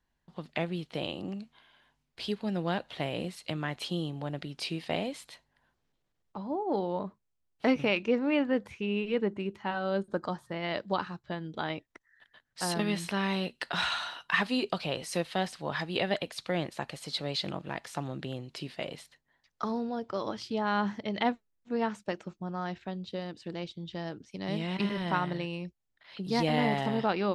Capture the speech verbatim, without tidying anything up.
Of everything, people in the workplace in my team want to be two-faced. Oh, okay. Give me the tea, the details, the gossip, what happened, like, So um, it's like, have you, okay, so first of all, have you ever experienced like a situation of like someone being two-faced? oh my gosh, yeah, in every aspect of my life, friendships, relationships, you know, even Yeah. family. Yeah, no, tell me Yeah. about